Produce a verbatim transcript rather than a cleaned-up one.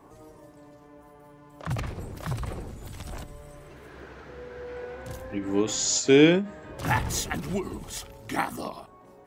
E você... Bats and wolves gather.